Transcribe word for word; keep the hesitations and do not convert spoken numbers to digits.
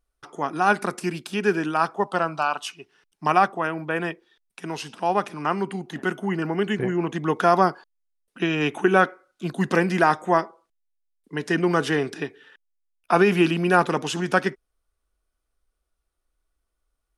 l'altra ti richiede dell'acqua per andarci, ma l'acqua è un bene che non si trova, che non hanno tutti, per cui nel momento in sì. cui uno ti bloccava eh, quella in cui prendi l'acqua mettendo un agente, avevi eliminato la possibilità che